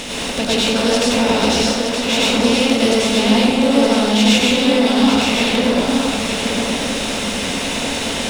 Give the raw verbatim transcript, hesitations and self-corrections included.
But she closed her eyes. She believed that as the night wore on, she should hear enough.